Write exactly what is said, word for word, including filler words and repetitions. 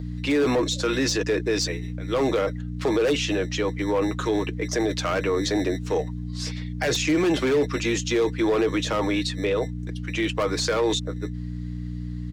Gila monster lizard, there's a longer formulation of G L P one called exenatide or exendin four. As humans, we all produce G L P one every time we eat a meal. It's produced by the cells of the